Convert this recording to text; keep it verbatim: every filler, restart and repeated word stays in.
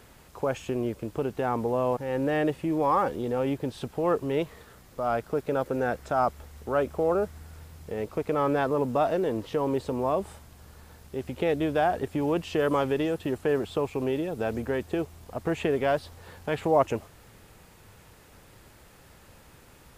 question, you can put it down below. And then if you want, you know, you can support me by clicking up in that top right corner and clicking on that little button and showing me some love. If you can't do that, if you would share my video to your favorite social media, that'd be great too. I appreciate it, guys. Thanks for watching.